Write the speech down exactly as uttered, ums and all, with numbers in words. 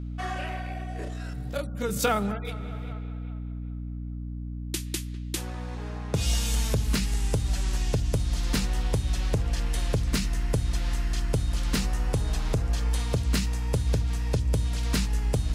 A good song, right?